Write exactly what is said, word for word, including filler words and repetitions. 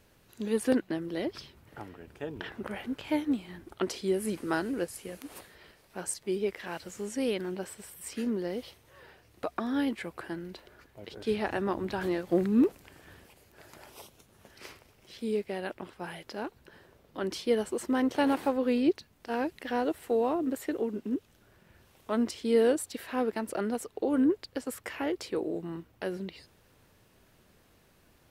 Wir sind nämlich am Grand Canyon. Am Grand Canyon. Und hier sieht man ein bisschen, was wir hier gerade so sehen. Und das ist ziemlich beeindruckend. Ich gehe hier einmal um Daniel rum. Hier geht das noch weiter. Und hier, das ist mein kleiner Favorit. Da gerade vor, ein bisschen unten. Und hier ist die Farbe ganz anders. Und es ist kalt hier oben. Also nicht